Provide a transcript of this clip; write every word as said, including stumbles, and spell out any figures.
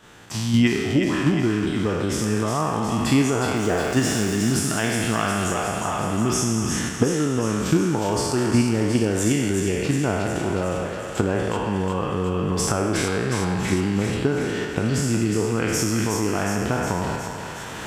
die hochnubelnd über Disney war und die These hatte, ja, Disney, die müssen eigentlich nur eine Sache machen. Die müssen, wenn sie einen neuen Film rausbringen, den ja jeder sehen will, der Kinder hat oder vielleicht auch nur äh, nostalgische Erinnerungen pflegen möchte, dann müssen die die doch nur exklusiv auf ihrer eigenen Plattform